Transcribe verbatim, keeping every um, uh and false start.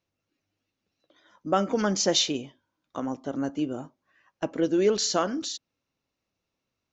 Van començar així, com a alternativa, a produir els sons